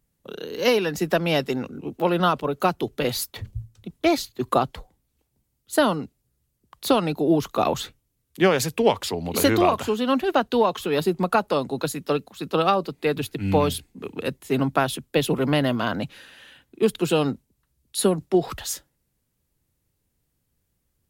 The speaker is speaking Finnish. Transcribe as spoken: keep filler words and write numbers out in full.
eilen sitä mietin, oli naapuri katu pesty. Niin pesty katu. Se on, se on niinku uusi kausi. Joo, ja se tuoksuu muuten se hyvältä. Se tuoksuu, siinä on hyvä tuoksu ja sitten mä katsoin, kuinka sitten oli, kun sit oli autot tietysti mm. pois, että siinä on päässyt pesuri menemään, niin just kun se on, se on puhdas.